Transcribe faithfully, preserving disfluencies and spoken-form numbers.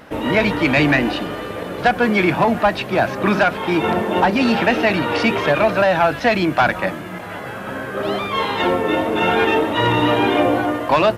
Měli ti nejmenší. Zaplnili houpačky a skluzavky a jejich veselý křik se rozléhal celým parkem. Kolo